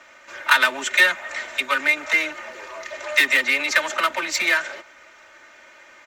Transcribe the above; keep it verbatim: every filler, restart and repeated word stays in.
a la búsqueda. Igualmente, desde allí iniciamos con la policía